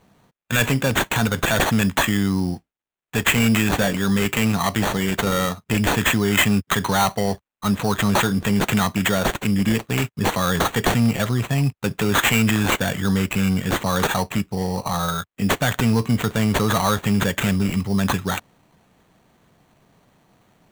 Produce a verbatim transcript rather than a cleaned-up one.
And I think that's kind of a testament to the changes that you're making. Obviously, it's a big situation to grapple. Unfortunately, certain things cannot be addressed immediately as far as fixing everything, but those changes that you're making as far as how people are inspecting, looking for things, those are things that can be implemented rapidly.